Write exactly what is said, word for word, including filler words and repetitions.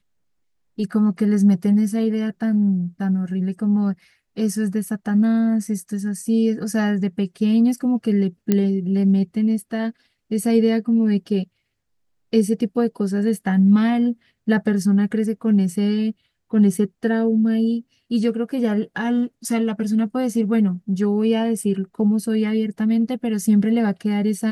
Y como que les meten esa idea tan, tan horrible como eso es de Satanás, esto es así, es- o sea, desde pequeños como que le, le, le meten esta, esa idea como de que ese tipo de cosas están mal, la persona crece con ese, con ese trauma ahí, y yo creo que ya al, al- o sea, la persona puede decir, bueno, yo voy a decir cómo soy abiertamente, pero siempre le va a quedar